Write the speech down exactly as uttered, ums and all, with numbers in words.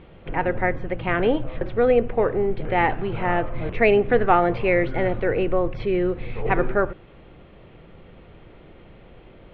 other parts of the county. It's really important that we have training for the volunteers and that they're able to have appropriate